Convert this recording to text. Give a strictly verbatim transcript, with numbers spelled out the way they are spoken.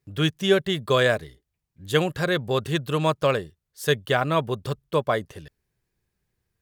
ଦ୍ୱିତୀୟଟି ଗୟାରେ, ଯେଉଁଠାରେ ବୋଧିଦ୍ରୁମ ତଳେ ସେ ଜ୍ଞାନ ବୁଦ୍ଧତ୍ୱ ପାଇଥିଲେ ।